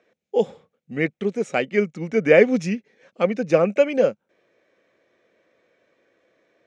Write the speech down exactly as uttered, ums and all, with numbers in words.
ওহ! মেট্রোতে সাইকেল তুলতে দেয় বুঝি? আমি তো জানতামই না।